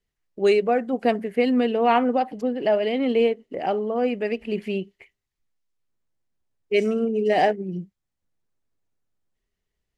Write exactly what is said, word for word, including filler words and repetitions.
وبرده كان في فيلم اللي هو عامله بقى في الجزء الاولاني اللي هي الله يبارك لي فيك. جميلة قوي.